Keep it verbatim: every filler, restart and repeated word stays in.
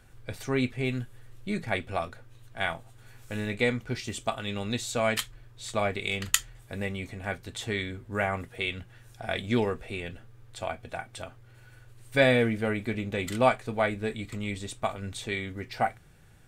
a three pin U K plug out, and then again push this button in on this side, slide it in, and then you can have the two round pin uh, European type adapter. Very very good indeed. Like the way that you can use this button to retract